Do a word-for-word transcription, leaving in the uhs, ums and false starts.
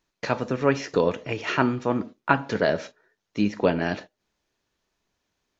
Cafodd yr rheithgor ei hanfon adref ddydd Gwener.